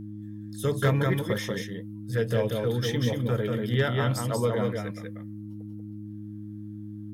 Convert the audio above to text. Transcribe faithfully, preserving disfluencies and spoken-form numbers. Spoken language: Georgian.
ზოგ გამოკითხვაში ზედა ოთხეულში მოხვდა რელიგია ან სწავლა-განათლება.